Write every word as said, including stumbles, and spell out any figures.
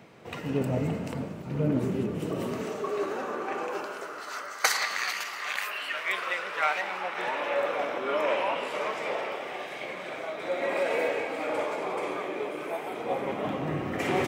जा रहे हैं हम अभी।